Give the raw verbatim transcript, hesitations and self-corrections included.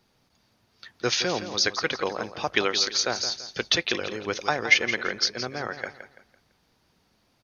The film was a critical and popular success, particularly with Irish immigrants in America.